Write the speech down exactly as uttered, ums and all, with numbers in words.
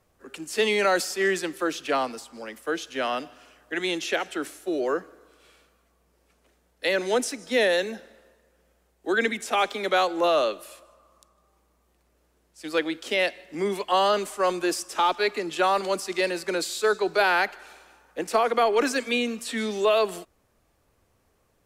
We're continuing our series in First John this morning. First John, we're gonna be in chapter four. And once again, we're gonna be talking about love. Seems like we can't move on from this topic, and John once again is gonna circle back and talk about what does it mean to love